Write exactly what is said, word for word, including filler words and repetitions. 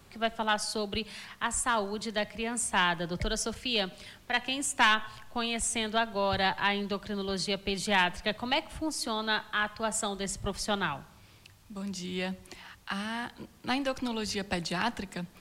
que vai falar sobre a saúde da criançada. Doutora Sofia, para quem está conhecendo agora a endocrinologia pediátrica, como é que funciona a atuação desse profissional? Bom dia. A, na endocrinologia pediátrica,